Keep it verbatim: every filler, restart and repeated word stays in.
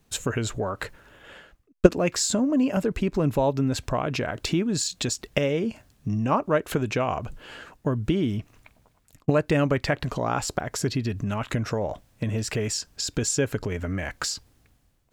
for his work. But like so many other people involved in this project, he was just A, not right for the job, or B, let down by technical aspects that he did not control, in his case, specifically the mix.